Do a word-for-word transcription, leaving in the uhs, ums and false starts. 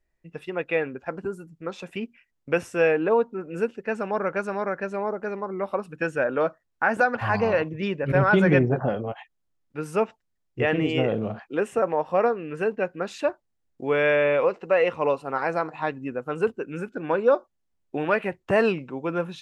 انت في مكان بتحب تنزل تتمشى فيه، بس لو نزلت كذا مره كذا مره كذا مره كذا مره، اللي هو خلاص بتزهق، اللي هو عايز اعمل حاجه اه، جديده، فاهم؟ عايز الروتين اجدد. بيزهق الواحد. بالظبط. الروتين بيزهق يعني الواحد. لسه مؤخرا نزلت اتمشى، وقلت بقى ايه، خلاص انا عايز اعمل حاجه جديده، فنزلت نزلت الميه، والميه كانت تلج، وكنا في